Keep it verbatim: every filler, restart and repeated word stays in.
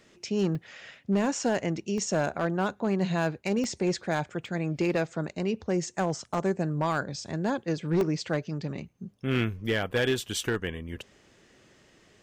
NASA and E S A are not going to have any spacecraft returning data from any place else other than Mars, and that is really striking to me. Mm, yeah, that is disturbing. And you.